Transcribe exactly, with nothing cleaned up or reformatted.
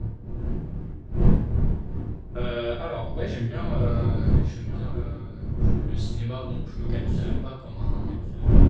Heu, alors ouais, j'aime bien, heu, j'aime bien le le cinéma. Bon, je me qualifierais pas comme un